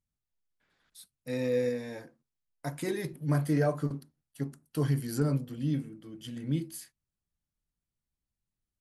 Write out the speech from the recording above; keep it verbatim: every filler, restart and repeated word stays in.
É, aquele material que eu que eu estou revisando do livro do, de limites,